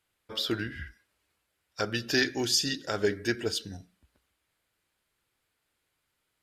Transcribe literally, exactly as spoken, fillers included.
Absolu, habiter aussi avec déplacement.